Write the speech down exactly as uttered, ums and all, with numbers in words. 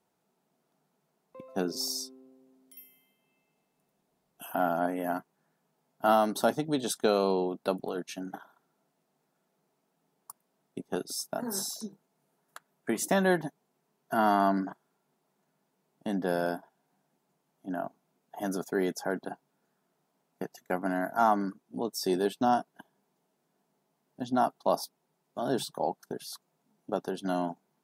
because, uh, yeah. Um, so I think we just go double urchin, because that's pretty standard, um, and, uh, you know, hands of three, it's hard to get to governor. Um, let's see, there's not, there's not plus, well, there's skulk, there's, but there's no